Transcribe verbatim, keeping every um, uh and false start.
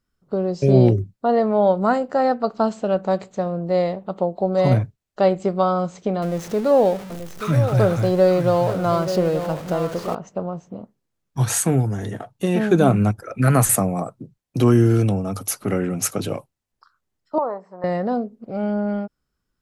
苦しい。おー、まあでも、毎回やっぱパスタだと飽きちゃうんで、やっぱお米はい。が一番好きなんですけど、はいはいそうですね。いはい。ろいろな種類買ったりとかしてますね。あ、そうなんや。えー普うんうん。段なんか、ナナさんはどういうのをなんか作られるんですか、じゃあ。そうですね。なん、うーん。